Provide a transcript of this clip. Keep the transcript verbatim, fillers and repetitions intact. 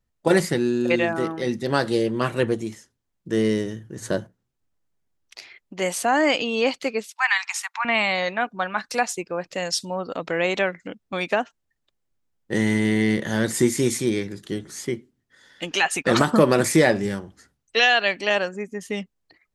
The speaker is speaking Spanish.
¿Cuál es el, te- Pero el tema que más repetís de, de Sad? de Sade y este que es, bueno, el que se pone, ¿no? Como el más clásico, este Smooth Operator, ¿lo ubicás? Eh, a ver, sí, sí, sí, el que sí. El clásico. El más comercial, digamos. Claro, claro, sí, sí, sí.